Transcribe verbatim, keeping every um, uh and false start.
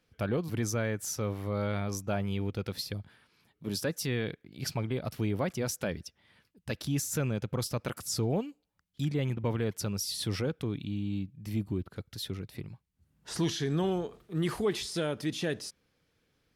вертолет врезается в здание и вот это все. В результате их смогли отвоевать и оставить. Такие сцены — это просто аттракцион, или они добавляют ценности сюжету и двигают как-то сюжет фильма? Слушай, ну, не хочется отвечать